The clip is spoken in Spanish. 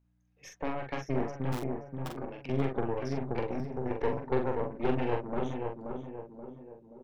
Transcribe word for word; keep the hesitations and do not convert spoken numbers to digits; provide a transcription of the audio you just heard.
Estaba casi desnudo, con aquella coloración caliente de todo color, viene las manos, las manos, las manos, las manos.